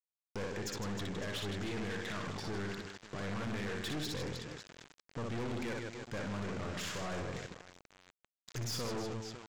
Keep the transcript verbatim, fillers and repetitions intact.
that it's going to actually be in their account and cleared by Monday or Tuesday. They'll be able to get that money on Friday. And so